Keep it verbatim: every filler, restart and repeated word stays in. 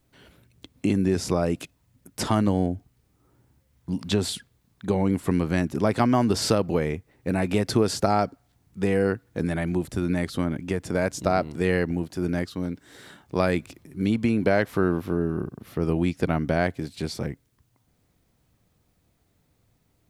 in this like tunnel, just going from event. Like I'm on the subway and I get to a stop there and then I move to the next one. I get to that stop mm-hmm. there, move to the next one. Like me being back for, for, for the week that I'm back is just like,